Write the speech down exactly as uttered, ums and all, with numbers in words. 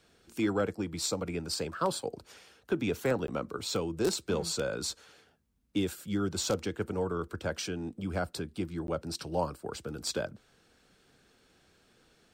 theoretically be somebody in the same household. Could be a family member. So this bill mm-hmm. says if you're the subject of an order of protection, you have to give your weapons to law enforcement instead.